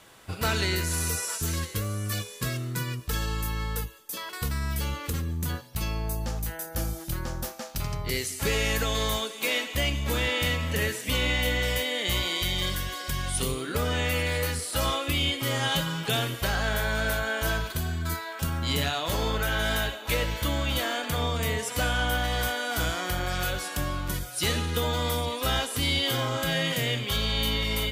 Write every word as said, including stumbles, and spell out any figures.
Espero que te encuentres bien, solo eso vine a cantar. Y ahora que tú ya no estás, siento vacío en mí.